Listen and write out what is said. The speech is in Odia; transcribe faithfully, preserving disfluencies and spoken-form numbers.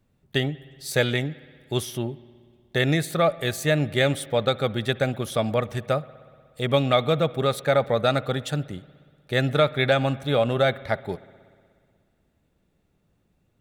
ଟିଂ, ସେଲିଂ, ଉଶୁ, ଟେନିସ୍‌ର ଏସିଆନ୍ ଗେମ୍ସ ପଦକ ବିଜେତାଙ୍କୁ ସମ୍ବର୍ଦ୍ଧିତ ଏବଂ ନଗଦ ପୁରସ୍କାର ପ୍ରଦାନ କରିଛନ୍ତି କେନ୍ଦ୍ର କ୍ରୀଡ଼ାମନ୍ତ୍ରୀ ଅନୁରାଗ ଠାକୁର ।